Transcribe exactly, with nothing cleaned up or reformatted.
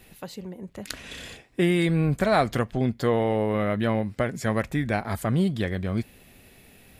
facilmente. E tra l'altro appunto abbiamo, siamo partiti da A Famiglia, che abbiamo visto